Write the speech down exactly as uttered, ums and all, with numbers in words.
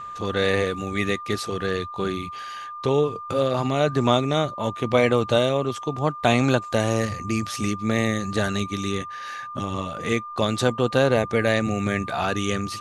सो रहे हैं, मूवी देख के सो रहे हैं कोई। तो अ, हमारा दिमाग ना ऑक्यूपाइड होता है और उसको बहुत टाइम लगता है डीप स्लीप में जाने के लिए। अ, एक कॉन्सेप्ट होता है rapid eye movement, R E M